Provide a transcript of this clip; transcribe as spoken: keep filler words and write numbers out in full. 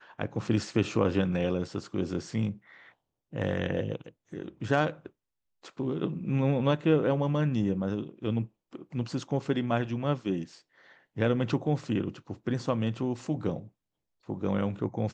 Aí conferir se fechou a janela, essas coisas assim. É, já, tipo, eu- não, não é que é uma mania, mas eu, eu não, não preciso conferir mais de uma vez. Geralmente eu confiro, tipo, principalmente o fogão. Fogão é um que eu confiro.